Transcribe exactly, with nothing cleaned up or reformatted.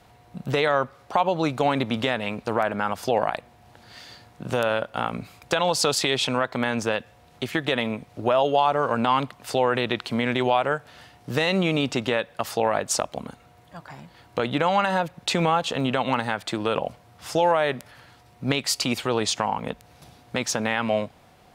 they are probably going to be getting the right amount of fluoride. The um, Dental Association recommends that if you're getting well water or non-fluoridated community water, then you need to get a fluoride supplement. Okay. But you don't want to have too much and you don't want to have too little. Fluoride makes teeth really strong. It makes enamel